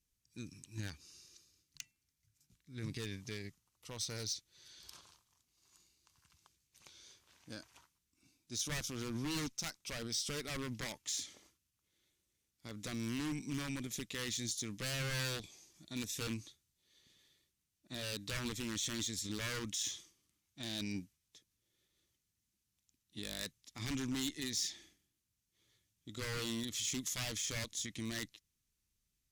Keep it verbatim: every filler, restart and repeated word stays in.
yeah, lubricated the crosshairs. Yeah, this rifle is a real tack driver straight out of the box. I've done no, no modifications to the barrel, anything. Uh, the only thing I changed is the loads, and yeah, at one hundred meters, you're going, if you shoot five shots, you can make